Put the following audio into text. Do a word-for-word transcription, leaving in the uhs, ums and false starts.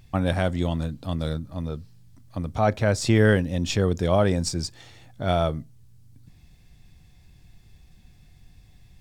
wanted to have you on the on the on the on the podcast here and, and share with the audience is um,